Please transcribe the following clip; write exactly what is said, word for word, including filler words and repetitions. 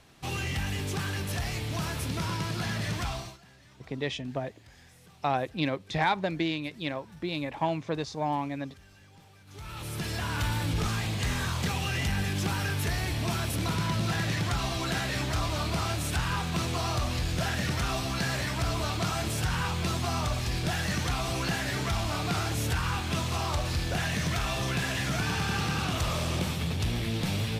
condition, but uh, you know, to have them being, you know, being at home for this long, and then